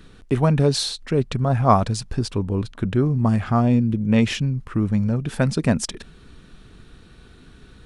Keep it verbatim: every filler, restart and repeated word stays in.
It went as straight to my heart as a pistol bullet could do, my high indignation proving no defense against it.